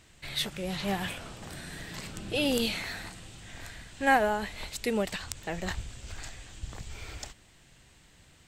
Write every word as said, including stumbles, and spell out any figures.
Eso quería enseñarlo. Y nada, estoy muerta, la verdad.